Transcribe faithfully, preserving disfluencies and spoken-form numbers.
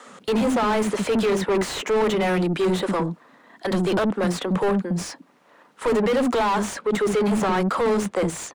In his eyes the figures were extraordinarily beautiful, and of the utmost importance, for the bit of glass which was in his eye caused this.